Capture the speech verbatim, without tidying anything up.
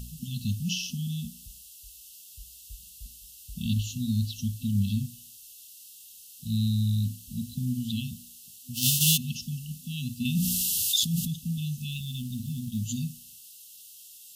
Evet yapmış. Şöyle yani şuna da artık çok girmeyeceğim. Ee, bakın güzel. Güzel bir güç koltuk gayet iyi. Şimdi bakın biraz değerlenebilir. Bu da güzel.